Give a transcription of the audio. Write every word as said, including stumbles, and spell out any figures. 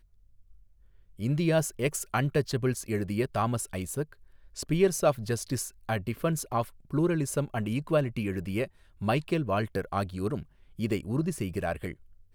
India's X untouchables எழுதிய Thomas Isaac, Spears of justice a defence of pluralism and equality எழுதிய Michael Walter ஆகியோரும் இதை உறுதி செய்கிறார்கள்.